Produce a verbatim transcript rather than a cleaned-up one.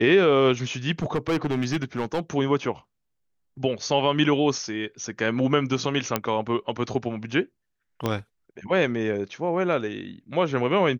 Et euh, je me suis dit, pourquoi pas économiser depuis longtemps pour une voiture. Bon, cent vingt mille euros, c'est c'est quand même, ou même deux cent mille, c'est encore un peu un peu trop pour mon budget. Ouais. Mais ouais, mais euh, tu vois, ouais là, les... moi j'aimerais bien avoir une